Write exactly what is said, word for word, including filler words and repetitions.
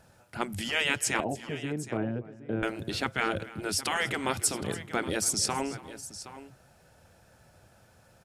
haben wir jetzt ja auch gesehen, weil ähm, ich habe ja eine Story gemacht zum, beim ersten Song.